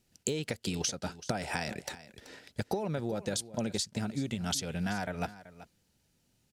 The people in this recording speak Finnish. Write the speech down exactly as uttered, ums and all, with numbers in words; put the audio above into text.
eikä kiusata tai häiritä. Ja kolmevuotias olikin sitten ihan ydinasioiden äärellä.